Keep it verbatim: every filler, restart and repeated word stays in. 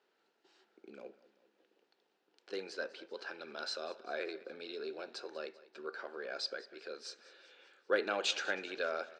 you know, things that people tend to mess up, I immediately went to like the recovery aspect, because right now it's trendy to